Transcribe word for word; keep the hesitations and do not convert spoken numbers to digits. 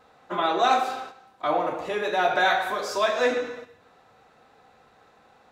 To my left, I want to pivot that back foot slightly.